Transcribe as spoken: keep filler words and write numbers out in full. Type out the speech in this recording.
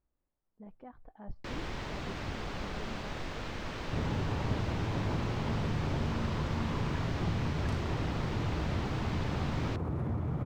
La carte A C